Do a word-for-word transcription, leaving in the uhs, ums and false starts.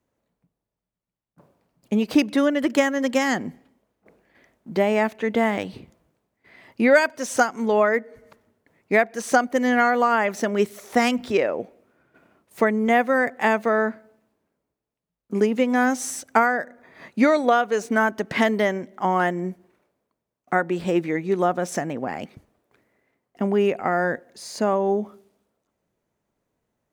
And you keep doing it again and again, day after day. You're up to something, Lord. You're up to something in our lives, and we thank you for never, ever leaving us. Our, your love is not dependent on our behavior. You love us anyway. And we are so